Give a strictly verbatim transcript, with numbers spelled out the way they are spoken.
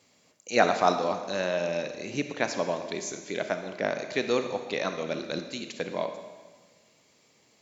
I alla fall då, eh, Hippokrass var vanligtvis fyra, fem olika kryddor och ändå väldigt, väldigt dyrt, för det var